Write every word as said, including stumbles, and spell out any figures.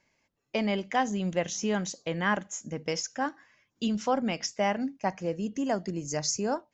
En el cas d'inversions en arts de pesca, informe extern que acrediti la utilització